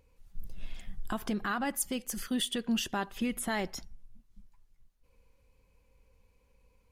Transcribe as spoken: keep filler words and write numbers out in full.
Auf dem Arbeitsweg zu frühstücken spart viel Zeit.